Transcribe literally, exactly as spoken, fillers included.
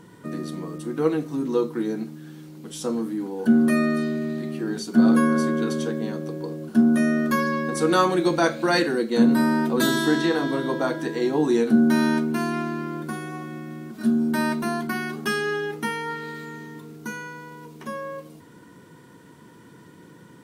these modes. We don't include Locrian, which some of you will be curious about. I suggest checking out the book. And so now I'm going to go back brighter again. I was in Phrygian, I'm going to go back to Aeolian.